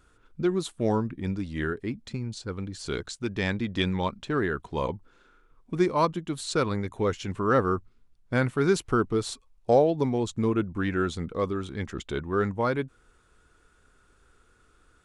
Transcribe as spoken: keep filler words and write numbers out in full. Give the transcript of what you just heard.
There was formed in the year eighteen seventy-six the Dandy Dinmont Terrier Club, with the object of settling the question forever, and for this purpose all the most noted breeders and others interested were invited